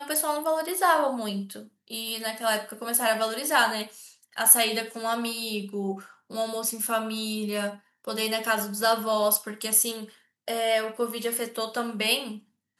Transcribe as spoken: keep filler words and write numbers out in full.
o pessoal não valorizava muito. E naquela época começaram a valorizar, né? A saída com um amigo, um almoço em família, poder ir na casa dos avós, porque assim, é, o Covid afetou também